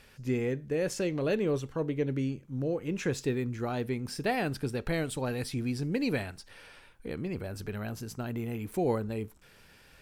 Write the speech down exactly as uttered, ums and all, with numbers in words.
did, they're saying millennials are probably going to be more interested in driving sedans because their parents all had S U Vs and minivans. Yeah, minivans have been around since nineteen eighty-four, and they've